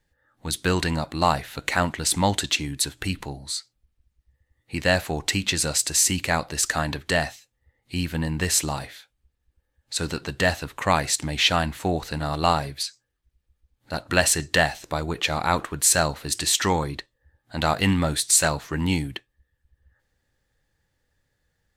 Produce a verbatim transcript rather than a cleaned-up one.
was building up life for countless multitudes of peoples. He therefore teaches us to seek out this kind of death, even in this life, so that the death of Christ may shine forth in our lives, that blessed death by which our outward self is destroyed and our inmost self renewed.